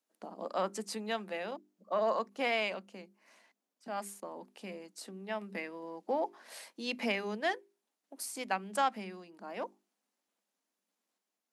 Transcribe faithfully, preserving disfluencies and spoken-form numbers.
나 어 어째 중년 배우? 어 오케이, 오케이. 좋았어. 오케이. 중년 배우고 이 배우는 혹시 남자 배우인가요?